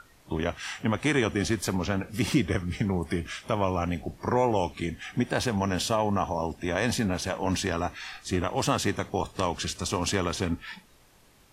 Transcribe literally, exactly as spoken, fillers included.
Ja, ja mä kirjoitin sitten semmoisen viiden minuutin tavallaan niin kuin prologin, mitä semmoinen saunahaltija, ensinnä se on siellä, siinä osa siitä kohtauksesta, se on siellä sen